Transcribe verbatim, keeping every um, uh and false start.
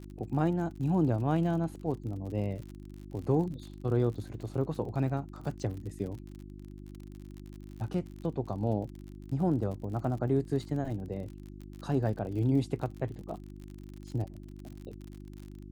こうマイナー日本ではマイナーなスポーツなので、こう道具を揃えようとするとそれこそお金がかかっちゃうんですよ。ラケットとかも日本ではこうなかなか流通してないので、海外から輸入して買ったりとかしないといけなくて、